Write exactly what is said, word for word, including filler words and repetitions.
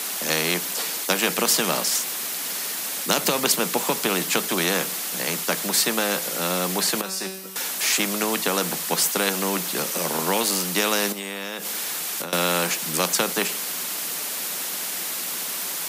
Hej. Takže prosím vás, na to, aby sme pochopili, čo tu je, hej, tak musíme, uh, musíme si všimnúť alebo postrehnúť rozdelenie uh, dvadsiatej